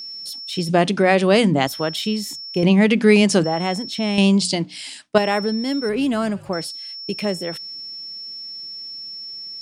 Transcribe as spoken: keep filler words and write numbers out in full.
she's about to graduate, and that's what she's getting her degree in, so that hasn't changed. And but I remember, you know, and of course, because they're